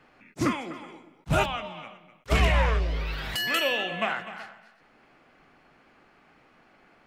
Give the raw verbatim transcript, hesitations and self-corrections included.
two, one, go! Little Mac.